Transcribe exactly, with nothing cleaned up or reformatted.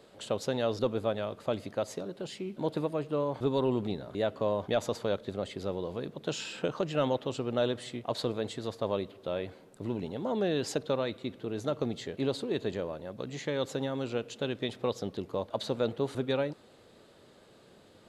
kształcenia, zdobywania kwalifikacji, ale też i motywować do wyboru Lublina jako miasta swojej aktywności zawodowej, bo też chodzi nam o to, żeby najlepsi absolwenci zostawali tutaj w Lublinie. Mamy sektor I T, który znakomicie ilustruje te działania, bo dzisiaj oceniamy, że cztery do pięciu procent tylko absolwentów wybiera